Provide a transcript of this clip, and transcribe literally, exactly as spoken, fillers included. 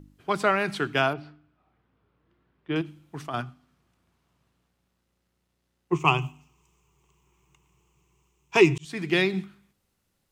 What's our answer, guys? Good? We're fine. We're fine. Hey, did you see the game?